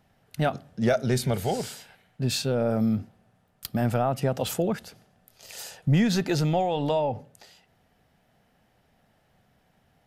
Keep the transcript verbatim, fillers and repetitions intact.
Ja. Ja, lees maar voor. Dus uh, mijn verhaaltje gaat als volgt. Music is a moral law.